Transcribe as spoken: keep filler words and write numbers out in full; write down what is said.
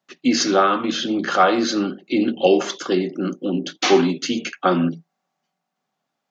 islamischen Kreisen in Auftreten und Politik an.